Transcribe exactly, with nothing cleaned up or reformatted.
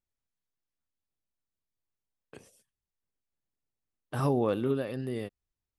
هو لولا اني